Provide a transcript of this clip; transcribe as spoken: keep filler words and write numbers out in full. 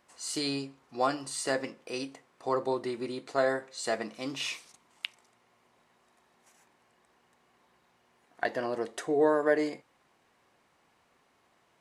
C one seventy-eight portable D V D player, seven inch. I've done a little tour already.